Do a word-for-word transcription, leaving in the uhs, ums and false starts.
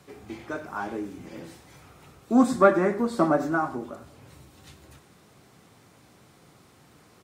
दिक्कत आ रही है, उस वजह को समझना होगा।